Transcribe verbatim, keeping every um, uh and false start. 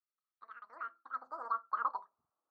Der Arbeitnehmer ist eigentlich derjenige, der arbeitet.